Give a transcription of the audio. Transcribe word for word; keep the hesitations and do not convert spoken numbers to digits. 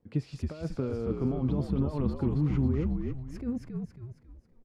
Qu'est-ce qui se passe, euh, comment ambiance sonore lorsque vous jouez?